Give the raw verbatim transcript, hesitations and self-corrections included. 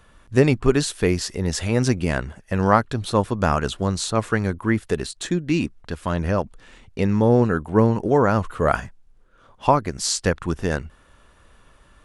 Then he put his face in his hands again and rocked himself about as one suffering a grief that is too deep to find help in moan or groan or outcry. Hawkins stepped within.